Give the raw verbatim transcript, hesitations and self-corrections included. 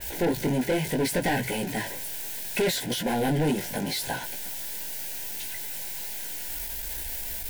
Putinin tehtävistä tärkeintä, keskusvallan lujittamista.